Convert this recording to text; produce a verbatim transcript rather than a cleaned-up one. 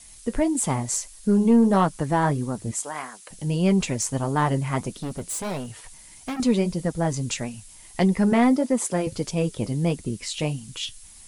The princess, who knew not the value of this lamp and the interest that Aladdin had to keep it safe, entered into the pleasantry and commanded the slave to take it and make the exchange.